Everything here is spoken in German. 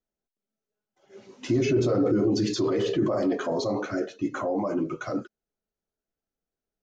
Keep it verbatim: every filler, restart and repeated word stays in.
Tierschützer empören sich zu Recht über eine Grausamkeit, die kaum einem bekannt ist.